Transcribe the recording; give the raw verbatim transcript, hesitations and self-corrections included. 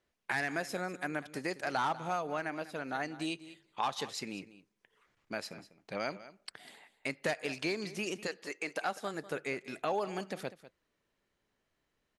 انا مثلا انا ابتديت العبها وانا مثلا عندي عشر سنين، مثلا. تمام. انت الجيمز دي، انت انت اصلا الت- الاول ما انت